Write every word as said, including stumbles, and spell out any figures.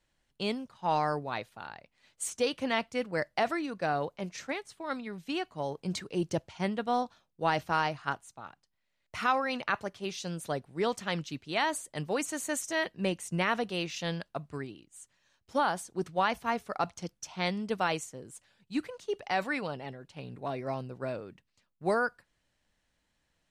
In-car Wi-Fi. Stay connected wherever you go and transform your vehicle into a dependable Wi-Fi hotspot. Powering applications like real-time G P S and voice assistant makes navigation a breeze. Plus, with Wi-Fi for up to ten devices, you can keep everyone entertained while you're on the road. Work,